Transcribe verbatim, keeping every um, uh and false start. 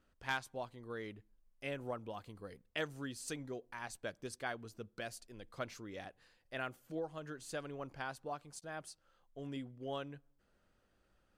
pass blocking grade, and run blocking grade. Every single aspect, this guy was the best in the country at. And on four hundred seventy-one pass blocking snaps, only one